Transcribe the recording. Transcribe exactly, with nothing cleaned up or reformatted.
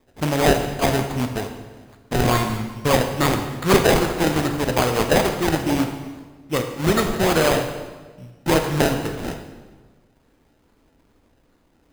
from a lot of other people. Um, but no, good overseas Minnesota, by the way. That is going to be, look, Minnesota does Memphis.